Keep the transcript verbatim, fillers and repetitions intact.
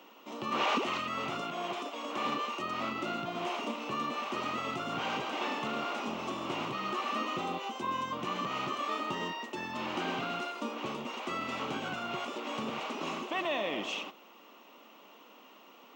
Finish!